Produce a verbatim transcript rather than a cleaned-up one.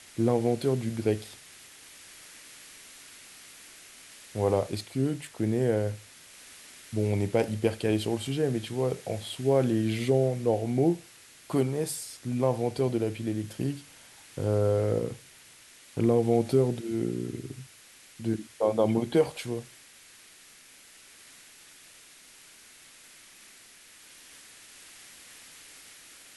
L'inventeur du grec. Voilà. Est-ce que tu connais... euh, Bon, on n'est pas hyper calé sur le sujet, mais tu vois, en soi, les gens normaux connaissent l'inventeur de la pile électrique, euh, l'inventeur de, de, d'un d'un moteur, tu vois.